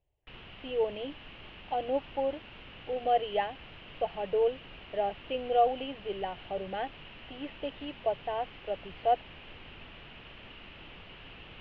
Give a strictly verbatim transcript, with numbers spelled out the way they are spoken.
सिओनी, अनूपपुर, उमरिया, सहडोल र सिङ्गरौली जिल्लाहरूमा तीसदेखि पचास प्रतिशत